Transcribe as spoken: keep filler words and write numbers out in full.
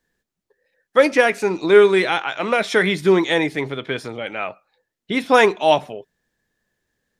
Frank Jackson, literally, I, I'm not sure he's doing anything for the Pistons right now. He's playing awful.